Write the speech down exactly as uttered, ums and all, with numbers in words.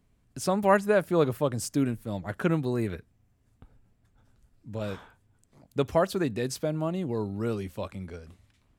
some parts of that feel like a fucking student film. I couldn't believe it. But the parts where they did spend money were really fucking good.